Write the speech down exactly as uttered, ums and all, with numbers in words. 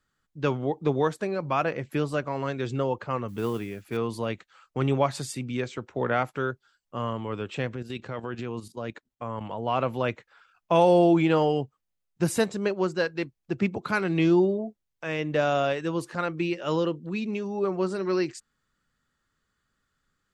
the the worst thing about it, it feels like online there's no accountability. It feels like when you watch the C B S report after um or the Champions League coverage, it was like um a lot of like, oh, you know, the sentiment was that the the people kind of knew, and uh it was kind of be a little we knew and wasn't really